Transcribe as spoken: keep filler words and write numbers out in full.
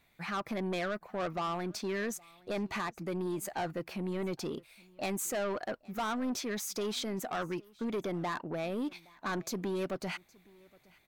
How can AmeriCorps volunteers impact the needs of the community? And so uh, volunteer stations are recruited in that way um, to be able to